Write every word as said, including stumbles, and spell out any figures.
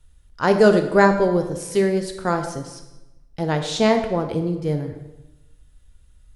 I go to grapple with a serious crisis, and I shan't want any dinner.